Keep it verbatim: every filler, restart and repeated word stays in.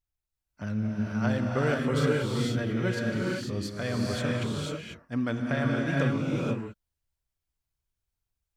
And I'm very appreciative in the university because I am researcher. I'm a, I am a little